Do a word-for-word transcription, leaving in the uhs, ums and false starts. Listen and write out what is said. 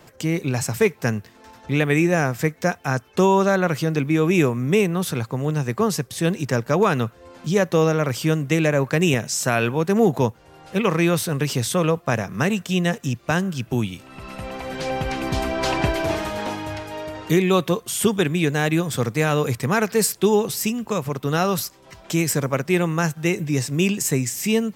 que las afectan. La medida afecta a toda la región del Biobío, menos a las comunas de Concepción y Talcahuano, y a toda la región de la Araucanía, salvo Temuco. En los ríos rige solo para Mariquina y Panguipulli. El loto supermillonario sorteado este martes tuvo cinco afortunados que se repartieron más de diez mil seiscientos